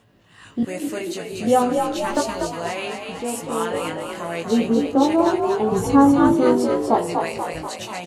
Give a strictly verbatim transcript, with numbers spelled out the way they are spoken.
With footage of you sort of chatting away, smiling and encouraging, check out people's pattern as we wait for them to change.